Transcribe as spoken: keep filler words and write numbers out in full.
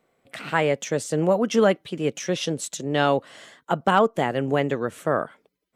psychiatrists, and what would you like pediatricians to know about that and when to refer?